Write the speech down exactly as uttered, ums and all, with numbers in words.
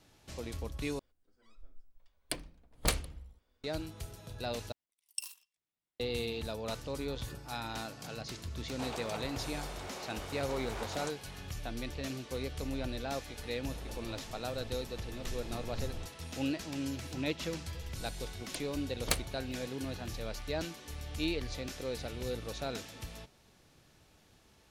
polideportivo, la dotación de laboratorios a, a las instituciones de Valencia, Santiago y El Rosal. También tenemos un proyecto muy anhelado que creemos que con las palabras de hoy del señor gobernador va a ser un, un, un hecho, la construcción del Hospital Nivel uno de San Sebastián y el Centro de Salud del Rosal.